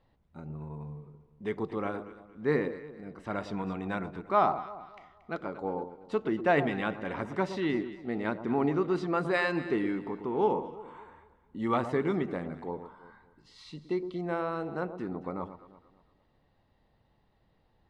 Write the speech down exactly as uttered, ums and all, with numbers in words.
あのデコトラでなんか晒し者になるとか、なんかこうちょっと痛い目にあったり恥ずかしい目にあってもう二度としませんっていうことを言わせるみたいな、こう詩的ななんていうのかな、